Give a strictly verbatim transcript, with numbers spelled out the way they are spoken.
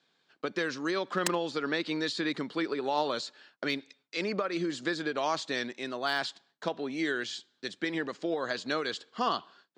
but there's real criminals that are making this city completely lawless. I mean, anybody who's visited Austin in the last couple years that's been here before has noticed, huh,